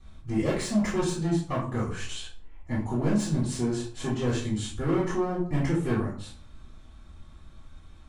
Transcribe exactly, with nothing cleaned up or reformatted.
The eccentricities of ghosts and coincidences suggesting spiritual interference.